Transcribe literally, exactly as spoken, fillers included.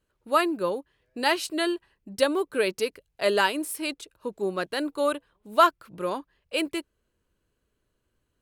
وۄں گوٚو، national democratic alliance ہٕچ حکومتن کوٚر وق برونٛہہ اِنتخابات۔